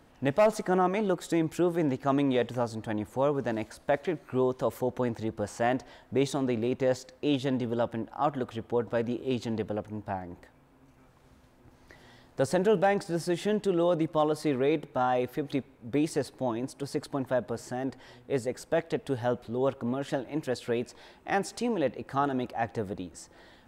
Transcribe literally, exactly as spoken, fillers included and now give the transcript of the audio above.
Nepal's economy looks to improve in the coming year two thousand twenty-four with an expected growth of four point three percent based on the latest Asian Development Outlook report by the Asian Development Bank. The central bank's decision to lower the policy rate by fifty basis points to six point five percent is expected to help lower commercial interest rates and stimulate economic activities.